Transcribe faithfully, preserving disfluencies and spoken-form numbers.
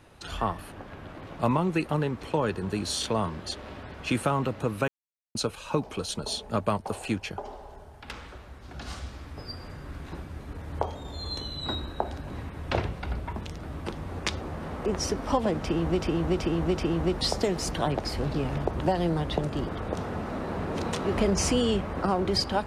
Half. Among the unemployed in these slums, she found a pervasive sense of hopelessness about the future. It's the poverty, witty, witty, witty, which still strikes you here, very much indeed. You can see how destructive